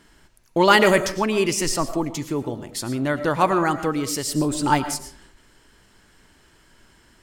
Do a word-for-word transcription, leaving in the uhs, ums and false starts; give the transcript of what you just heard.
Orlando had twenty-eight assists on forty-two field goal makes. I mean, they're, they're hovering around thirty assists most nights.